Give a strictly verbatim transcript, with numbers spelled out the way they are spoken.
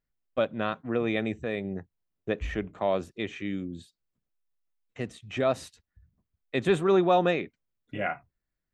but not really anything that should cause issues. It's just, it's just really well made. Yeah.